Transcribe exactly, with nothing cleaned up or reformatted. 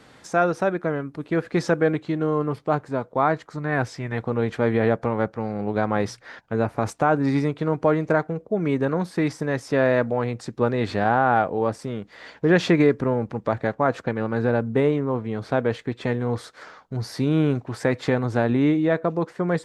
Sabe, sabe, Caminho? Porque eu fiquei sabendo que no- nos parques aquáticos, né, assim, né, quando a gente vai viajar para vai para um lugar mais, mais afastado, eles dizem que não pode entrar com comida. Não sei se, né, se é bom a gente se planejar ou assim. Eu já cheguei para um, para um parque aquático, Camila, mas eu era bem novinho, sabe? Acho que eu tinha ali uns uns cinco, sete anos ali e acabou que foi uma